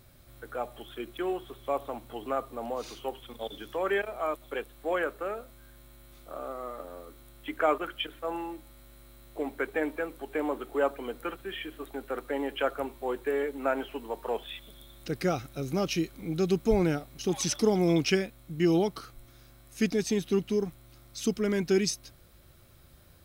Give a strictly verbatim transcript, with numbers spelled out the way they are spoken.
така посветил. С това съм познат на моята собствена аудитория, а пред твоята а, ти казах, че съм компетентен по тема, за която ме търсиш, и с нетърпение чакам твоите нанес от въпроси. Така, значи да допълня, защото си скромно момче, биолог, фитнес инструктор, суплементарист,